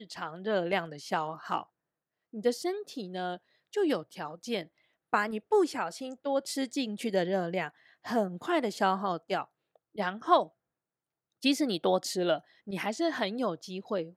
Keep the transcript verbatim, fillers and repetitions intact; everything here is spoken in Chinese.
日常热量的消耗，你的身体呢就有条件把你不小心多吃进去的热量很快的消耗掉，然后即使你多吃了，你还是很有机会